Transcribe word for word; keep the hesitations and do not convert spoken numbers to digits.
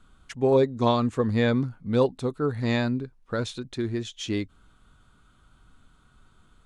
Boy gone from him, Milt took her hand, pressed it to his cheek.